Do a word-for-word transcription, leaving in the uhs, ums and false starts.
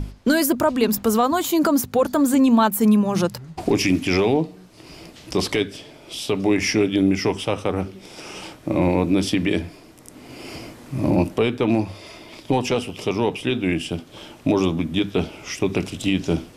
Но из-за проблем с позвоночником спортом заниматься не может. Очень тяжело таскать с собой еще один мешок сахара вот, на себе. Вот, поэтому ну, вот сейчас вот хожу, обследуюсь. Может быть, где-то что-то, какие-то